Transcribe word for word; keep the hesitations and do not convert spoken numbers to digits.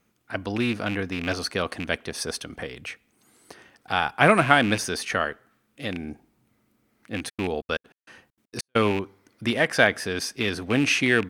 I believe under the mesoscale convective system page. Uh, I don't know how I missed this chart in in school, but so the x-axis is wind shear